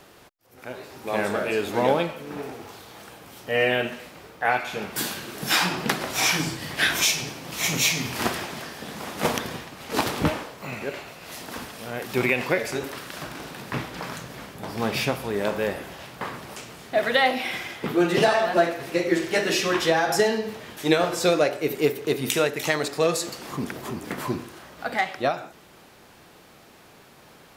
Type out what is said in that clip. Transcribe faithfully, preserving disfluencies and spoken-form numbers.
Okay. Camera is rolling. And action. Yep. All right, do it again quick. That's a nice shuffle you have there. Every day. You want to do that? Like get your get the short jabs in, you know. So like if if if you feel like the camera's close. Okay. Yeah.